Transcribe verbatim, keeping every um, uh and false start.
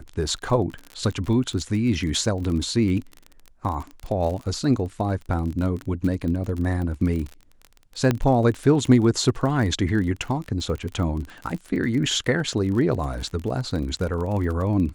this coat. Such boots as these you seldom see. Ah, Paul, a single five-pound note would make another man of me." Said Paul, "It fills me with surprise to hear you talk in such a tone. I fear you scarcely realize the blessings that are all your own.